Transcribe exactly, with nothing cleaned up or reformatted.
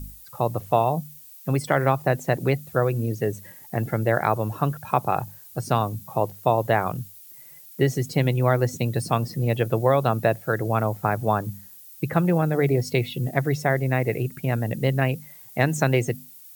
It's called The Fall. And we started off that set with Throwing Muses, and from their album Hunk Papa, a song called Fall Down. This is Tim, and you are listening to Songs from the Edge of the World on Bedford one oh five point one. We come to you on the radio station every Saturday night at eight p.m. and at midnight, and Sundays at